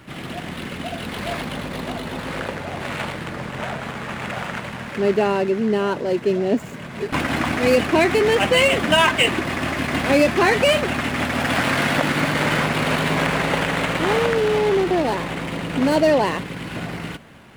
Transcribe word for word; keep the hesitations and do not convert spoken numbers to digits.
My dog is not liking this. Are you parking this I thing? Think it's knocking. Are you parking? Oh, another lap. Another lap.